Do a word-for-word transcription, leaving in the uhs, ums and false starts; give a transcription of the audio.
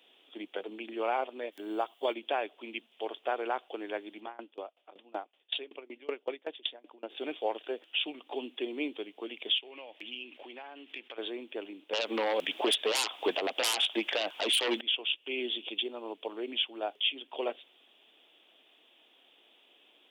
quindi per migliorarne la qualità e quindi portare l'acqua nell'agrimanto ad una sempre migliore qualità ci sia anche un'azione forte sul contenimento di quelli che sono gli inquinanti presenti all'interno di queste acque, dalla plastica ai solidi sospesi che generano problemi sulla circolazione